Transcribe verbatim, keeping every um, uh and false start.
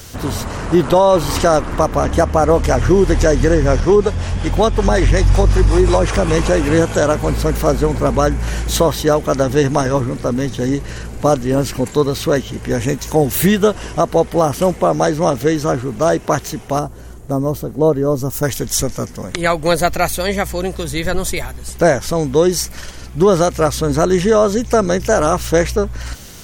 Os idosos que a, que a paróquia ajuda, que a igreja ajuda, e quanto mais gente contribuir, logicamente a igreja terá condição de fazer um trabalho social cada vez maior juntamente aí Padre Anderson com toda a sua equipe. E a gente convida a população para mais uma vez ajudar e participar da nossa gloriosa festa de Santo Antônio. E algumas atrações já foram inclusive anunciadas. É, são dois, duas atrações religiosas e também terá a festa